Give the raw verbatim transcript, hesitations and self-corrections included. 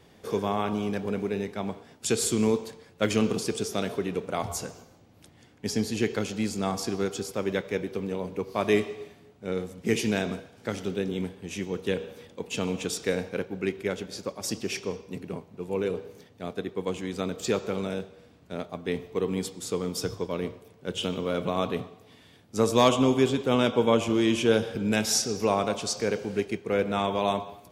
chování nebo nebude někam přesunut, takže on prostě přestane chodit do práce. Myslím si, že každý z nás si dovede představit, jaké by to mělo dopady v běžném každodenním životě občanů České republiky a že by si to asi těžko někdo dovolil. Já tedy považuji za nepřijatelné, aby podobným způsobem se chovali členové vlády. Za zvlášť neuvěřitelné považuji, že dnes vláda České republiky projednávala